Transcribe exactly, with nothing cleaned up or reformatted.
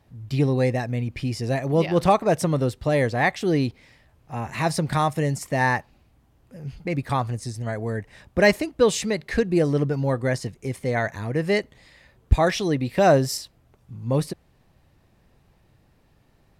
deal away that many pieces. I, we'll, yeah. we'll talk about some of those players. I actually uh, have some confidence that maybe confidence isn't the right word, but I think Bill Schmidt could be a little bit more aggressive if they are out of it, partially because most of